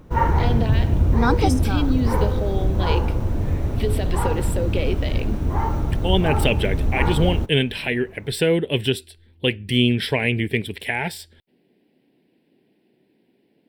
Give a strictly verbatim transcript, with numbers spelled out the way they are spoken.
And that Not continues the whole, like, this episode is so gay thing. On that subject, I just want an entire episode of just, like, Dean trying new things with Cass.